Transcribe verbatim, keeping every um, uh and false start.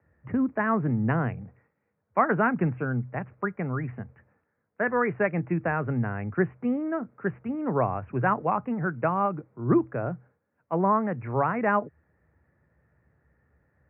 two thousand nine. As far as I'm concerned, that's freaking recent. February second, two thousand nine, Christine, Christine Ross was out walking her dog, Ruka, along a dried-out